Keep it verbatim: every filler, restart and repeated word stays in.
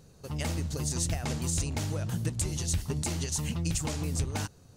But every place is haven't you seen it? Well, the digits, the digits, each one means a lot.